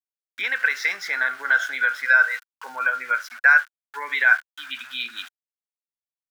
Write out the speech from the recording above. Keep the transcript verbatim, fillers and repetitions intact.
Tiene presencia en algunas universidades, como la Universidad Rovira i Virgili.